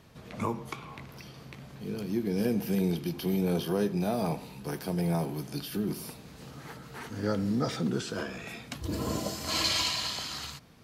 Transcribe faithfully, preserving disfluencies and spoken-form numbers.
Nope. You know, you can end things between us right now by coming out with the truth. I got nothing to say.